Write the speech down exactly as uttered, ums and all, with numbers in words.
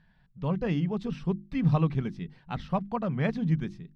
দলটা এই বছর সত্যিই ভালো খেলেছে আর সবকটা ম্যাচও জিতেছে।